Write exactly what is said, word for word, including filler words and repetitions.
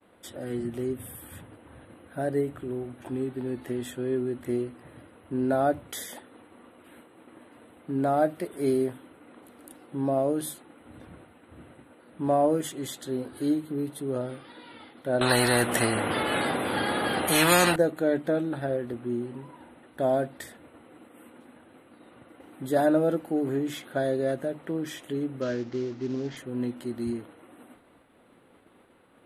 हर एक लोग नींद में थे, सोए हुए थे। Not not a mouse mouse string, एक भी चूहा टाल नहीं रहे थे। Even the cattle had been taught, जानवर को भी सिखाया गया था टू स्लीप बाय डे, दिन में सोने के लिए।